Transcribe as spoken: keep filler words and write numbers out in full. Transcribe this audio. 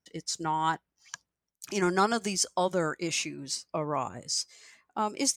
It's not, you know, none of these other issues arise. Um, is